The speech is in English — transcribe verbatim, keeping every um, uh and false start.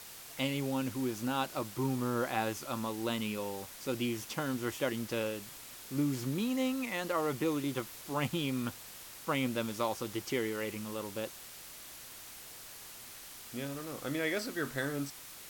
anyone who is not a boomer as a millennial. So these terms are starting to lose meaning, and our ability to frame frame them is also deteriorating a little bit. Yeah, I don't know. I mean, I guess if your parents